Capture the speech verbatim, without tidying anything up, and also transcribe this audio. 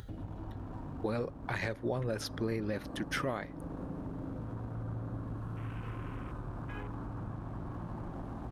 Well, I have one last play left to try.